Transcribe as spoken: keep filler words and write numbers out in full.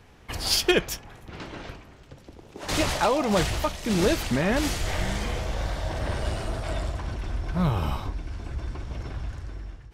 Shit! Get out of my fucking lift, man! Oh.